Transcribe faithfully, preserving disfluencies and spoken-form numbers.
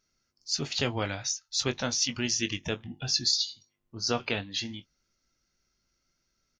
Sophia Wallace souhaite ainsi briser les tabous associés aux organes génitaux.